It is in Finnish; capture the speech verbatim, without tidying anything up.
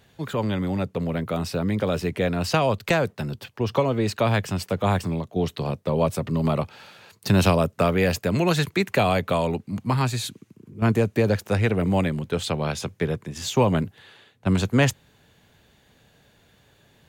onko ongelmia unettomuuden kanssa ja minkälaisia keinoja sä oot käyttänyt? Plus kolme viisi kahdeksan nolla kahdeksan nolla kuusi nolla nolla nolla on WhatsApp-numero. Sinne saa laittaa viestiä. Mulla on siis pitkä aika ollut, mähän siis, mä en tiedä tietääkö tätä hirveän moni, mutta jossain vaiheessa pidettiin siis Suomen tämmöiset mest...